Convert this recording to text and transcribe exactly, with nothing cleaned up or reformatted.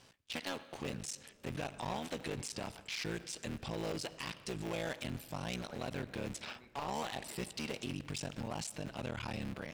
Check out Quince. They've got all the good stuff, shirts and polos, activewear, and fine leather goods, all at fifty to eighty percent less than other high-end brands.